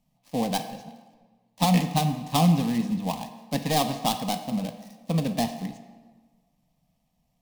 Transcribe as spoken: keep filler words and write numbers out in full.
for that business. Tons and tons and tons of reasons why. But today I'll just talk about some of the some of the best reasons.